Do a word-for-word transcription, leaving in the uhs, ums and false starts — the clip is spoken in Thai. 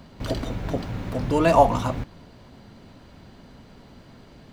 ผมผมผมผมโดนไล่ออกเหรอครับ